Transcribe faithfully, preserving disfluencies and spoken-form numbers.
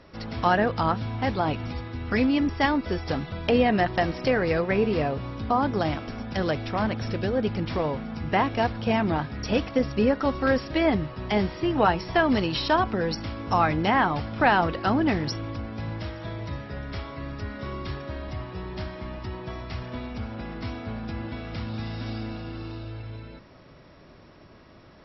auto-off headlights, premium sound system, A M F M stereo radio, fog lamps, electronic stability control, backup camera. Take this vehicle for a spin and see why so many shoppers are now proud owners.